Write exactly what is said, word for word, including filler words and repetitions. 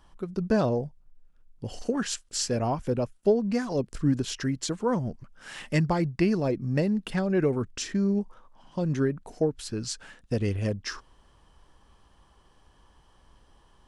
of the bell, the horse set off at a full gallop through the streets of Rome, and by daylight men counted over two hundred corpses that it had